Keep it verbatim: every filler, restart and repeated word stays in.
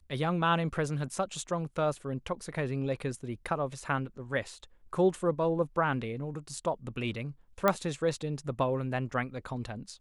A young man in prison had such a strong thirst for intoxicating liquors that he cut off his hand at the wrist, called for a bowl of brandy in order to stop the bleeding, thrust his wrist into the bowl and then drank the contents.